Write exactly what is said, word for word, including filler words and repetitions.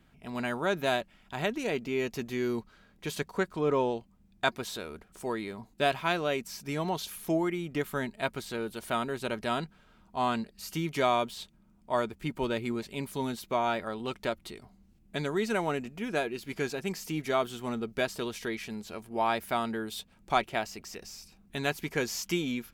And when I read that, I had the idea to do just a quick little episode for you that highlights the almost forty different episodes of Founders that I've done on Steve Jobs, or the people that he was influenced by or looked up to. And the reason I wanted to do that is because I think Steve Jobs is one of the best illustrations of why Founders podcast exists. And that's because Steve